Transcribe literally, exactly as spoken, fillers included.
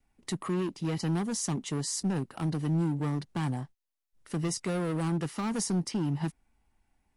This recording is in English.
to create yet another sumptuous smoke under the New World banner. For this go-around the Fatherson team have